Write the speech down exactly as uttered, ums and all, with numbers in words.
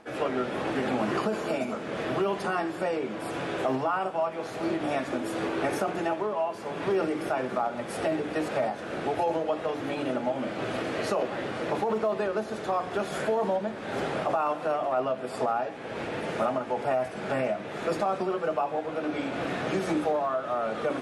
That's what you're, you're doing. Cliffhanger, real-time fades, a lot of audio suite enhancements, and something that we're also really excited about, an extended dispatch. We'll go over what those mean in a moment. So, before we go there, let's just talk just for a moment about, uh, oh, I love this slide, but I'm going to go past it, bam. Let's talk a little bit about what we're going to be using for our, our demonstration.